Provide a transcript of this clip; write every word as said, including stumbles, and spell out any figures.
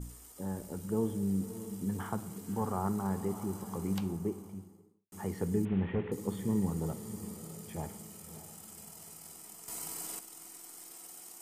آه، اتجوز من من حد بره عن عاداتي وتقاليدي وبيئتي هيسبب لي مشاكل اصلا ولا لا؟ مش عارف.